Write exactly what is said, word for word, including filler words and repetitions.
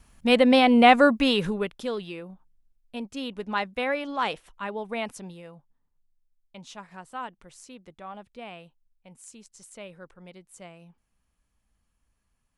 May the man never be who would kill you. Indeed, with my very life I will ransom you." And Shahrazad perceived the dawn of day and ceased to say her permitted say.